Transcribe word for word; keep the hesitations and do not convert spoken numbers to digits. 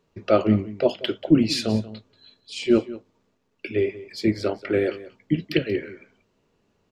par une porte coulissante sur les exemplaires ultérieurs.